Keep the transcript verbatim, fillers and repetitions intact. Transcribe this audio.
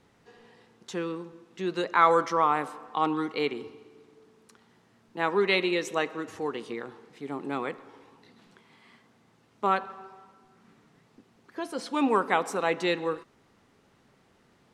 to do the hour drive on Route eighty. Now, Route eighty is like Route forty here, if you don't know it. But because the swim workouts that I did were